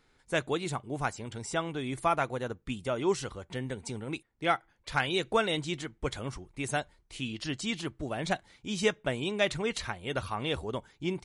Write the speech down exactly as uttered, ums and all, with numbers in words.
在国际上无法形成相对于发达国家的比较优势和真正竞争力。第二，产业关联机制不成熟。第三，体制机制不完善，一些本应该成为产业的行业活动因